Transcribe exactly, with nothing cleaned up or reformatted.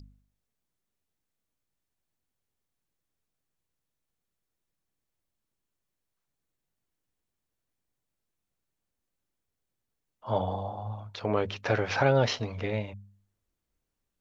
어, 정말 기타를 사랑하시는 게